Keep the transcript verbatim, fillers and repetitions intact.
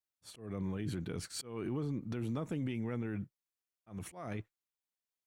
stored on Laserdisc. So it wasn't, there's nothing being rendered on the fly.